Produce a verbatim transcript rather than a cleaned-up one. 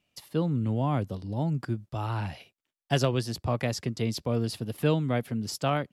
film noir, The Long Goodbye. As always, this podcast contains spoilers for the film right from the start.